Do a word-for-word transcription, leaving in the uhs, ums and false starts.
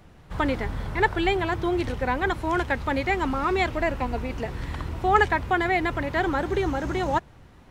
பண்ணிட்டேன். ஏன்னா பிள்ளைங்கள்லாம் தூங்கிட்டு இருக்கிறாங்க. நான் ஃபோனை கட் பண்ணிவிட்டேன். எங்கள் மாமியார் கூட இருக்காங்க வீட்டில். ஃபோனை கட் பண்ணவே என்ன பண்ணிட்டாரு, மறுபடியும் மறுபடியும்